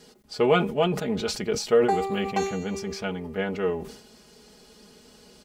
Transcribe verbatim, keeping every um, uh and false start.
So one, one thing just to get started with making convincing sounding banjo